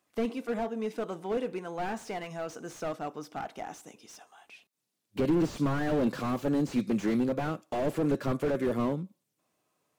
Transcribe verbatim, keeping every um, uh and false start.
Thank you for helping me fill the void of being the last standing host of the Self-Helpless podcast. Thank you so much. Getting the smile and confidence you've been dreaming about, all from the comfort of your home?